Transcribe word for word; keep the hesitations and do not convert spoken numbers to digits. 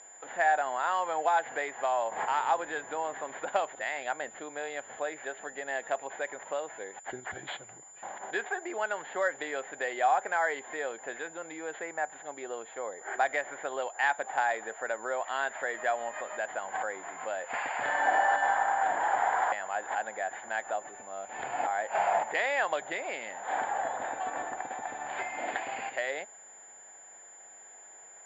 Hat on. I don't even watch baseball. I, I was just doing some stuff. Dang, I'm in two millionth place just for getting a couple seconds closer. Sensational. This should be one of them short videos today, y'all. I can already feel it, because just doing the U S A map is going to be a little short. But I guess it's a little appetizer for the real entree if y'all want something. That sounds crazy, but... Damn, I, I done got smacked off this mug. Alright. Damn, again. Okay.